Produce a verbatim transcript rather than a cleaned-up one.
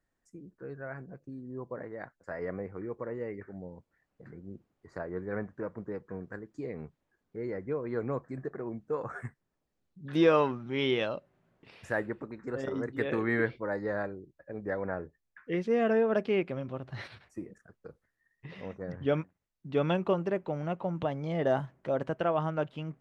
Sí, estoy trabajando aquí, vivo por allá. O sea, ella me dijo, vivo por allá, y yo como, "Eleni", o sea, yo literalmente estuve a punto de preguntarle quién. Y ella, yo, y yo, no, ¿quién te preguntó? Dios mío. O sea, yo porque quiero Ay, saber que tú yo- vives por allá al, en diagonal. Y sí, ahora vivo por aquí, ¿qué me importa? Sí, exacto. Como que, Yo, yo me encontré con una compañera que ahora está trabajando aquí en